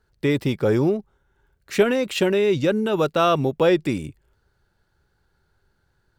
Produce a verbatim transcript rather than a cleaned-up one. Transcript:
તેથી કહ્યું, ક્ષણે ક્ષણે યન્નવતા મુપૈતિ.